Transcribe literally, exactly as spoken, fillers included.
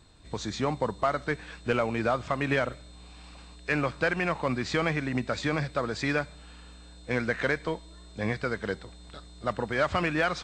Posición por parte de la unidad familiar en los términos, condiciones y limitaciones establecidas en el decreto, en este decreto. La propiedad familiar